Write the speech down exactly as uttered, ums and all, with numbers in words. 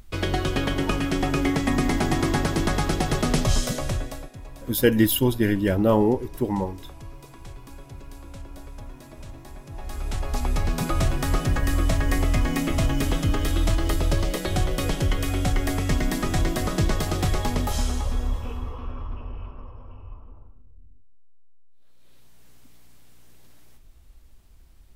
Elle possède les sources des rivières Nahon et Tourmente.